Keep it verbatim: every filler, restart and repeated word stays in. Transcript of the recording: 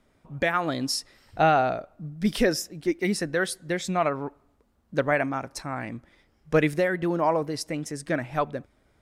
balance, uh, because he said there's there's not a the right amount of time, but if they're doing all of these things, it's gonna help them.